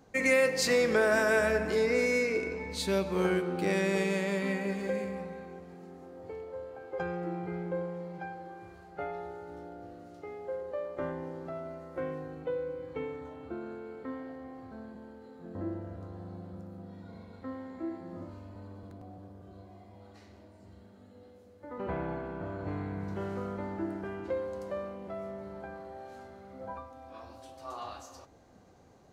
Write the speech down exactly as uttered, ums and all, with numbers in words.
알겠지만 잊어볼게.